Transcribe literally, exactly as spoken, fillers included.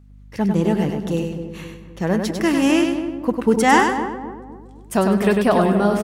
그럼 내려갈게. 결혼 축하해. 곧 보자. 전 그렇게 얼마 후